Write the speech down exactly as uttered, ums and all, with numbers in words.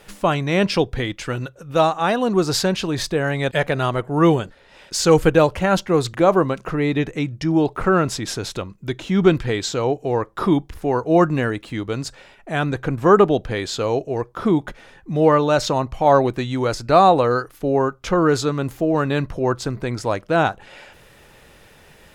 financial patron, the island was essentially staring at economic ruin. So Fidel Castro's government created a dual currency system, the Cuban peso, or C U P for ordinary Cubans, and the convertible peso, or C U C, more or less on par with the U S dollar for tourism and foreign imports and things like that.